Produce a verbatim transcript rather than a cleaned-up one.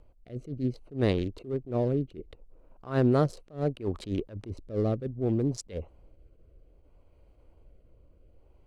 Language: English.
as it is for me to acknowledge it. I am thus far guilty of this beloved woman's death.